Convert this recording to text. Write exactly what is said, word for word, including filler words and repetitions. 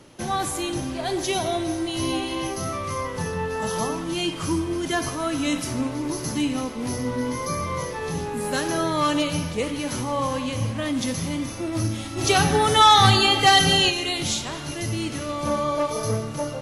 واصل گنج امید پاهای کودکای تو خیابون، زنان گریه های رنج پنهون، جوانای دلیر شهر بیدار.